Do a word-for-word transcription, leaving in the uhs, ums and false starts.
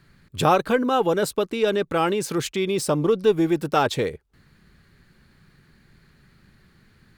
ઝારખંડમાં વનસ્પતિ અને પ્રાણીસૃષ્ટિની સમૃદ્ધ વિવિધતા છે.